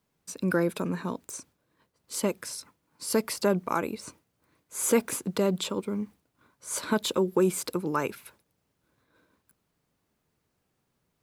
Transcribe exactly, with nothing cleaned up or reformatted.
engraved on the hilts. Six. Six dead bodies. Six dead children. Such a waste of life.